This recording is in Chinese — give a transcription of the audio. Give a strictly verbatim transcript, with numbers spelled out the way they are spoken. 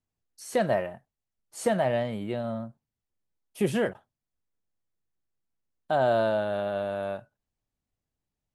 现代人，现代人已经去世了。呃，